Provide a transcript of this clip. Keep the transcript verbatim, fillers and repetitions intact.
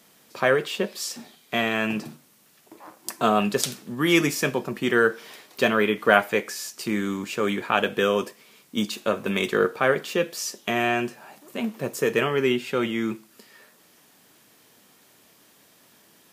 pirate ships and um, just really simple computer generated graphics to show you how to build each of the major pirate ships, and I think that's it. They don't really show you